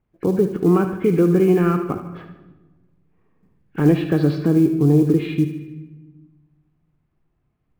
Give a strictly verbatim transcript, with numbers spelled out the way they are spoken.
Pobyt u matky dobrý nápad. Anežka zastaví u nejbližší